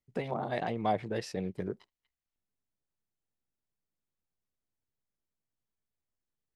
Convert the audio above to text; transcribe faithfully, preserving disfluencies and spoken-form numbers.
Tenho a, a imagem das cenas, entendeu?